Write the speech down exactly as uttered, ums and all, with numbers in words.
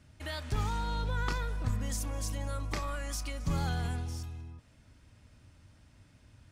Тебя дома в бессмысленном поиске глаз.